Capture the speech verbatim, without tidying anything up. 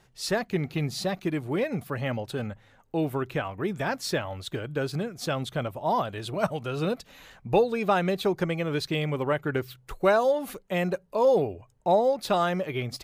second consecutive win for Hamilton over Calgary. That sounds good, doesn't it? It sounds kind of odd as well, doesn't it? Bo Levi Mitchell coming into this game with a record of twelve and oh all-time against